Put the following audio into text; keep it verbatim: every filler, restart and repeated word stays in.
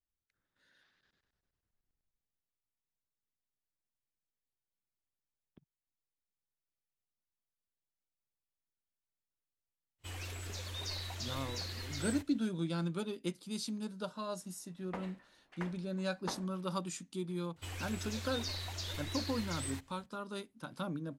Ya garip bir duygu yani, böyle etkileşimleri daha az hissediyorum. Birbirlerine yaklaşımları daha düşük geliyor. Yani çocuklar yani top oynardı. Parklarda ta- tamam, yine